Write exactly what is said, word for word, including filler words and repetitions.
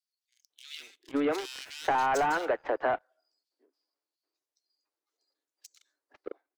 यूयं शालां गच्छथ।